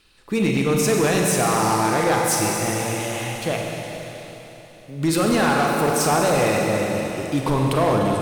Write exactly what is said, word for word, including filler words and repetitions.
Quindi di conseguenza, ragazzi, eh, cioè, bisogna rafforzare i controlli